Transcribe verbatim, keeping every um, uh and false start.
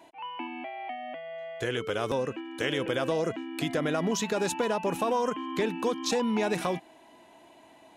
Teleoperador, teleoperador, quítame la música de espera, por favor, que el coche me ha dejado...